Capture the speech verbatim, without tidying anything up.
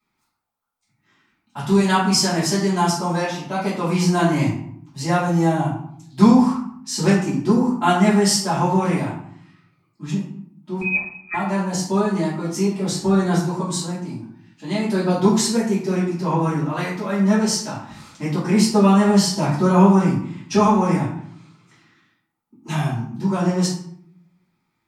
A tu je napísané v sedemnástom verši takéto vyznanie Zjavenia. Duch Svätý, duch a nevesta hovoria. Už tu nádherné spojenie, ako je cirkev spojená s Duchom Svätým. Že nie je to iba Duch Svätý, ktorý by to hovoril, ale je to aj nevesta. Je to Kristova nevesta, ktorá hovorí. Čo hovoria? Duch a nevesta